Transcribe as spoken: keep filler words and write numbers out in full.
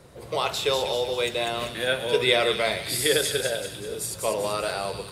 Watch Hill all the way down yeah, to the Outer Banks. Yes, it has. Yes. It's caught a lot of albacore.